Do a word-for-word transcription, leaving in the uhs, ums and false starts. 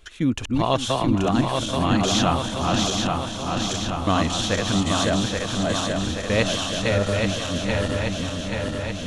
you to pass through life myself, myself, myself, myself, best, best,